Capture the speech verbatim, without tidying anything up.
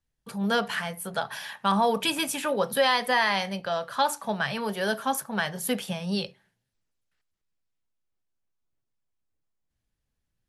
不同的牌子的。然后这些其实我最爱在那个 Costco 买，因为我觉得 Costco 买的最便宜。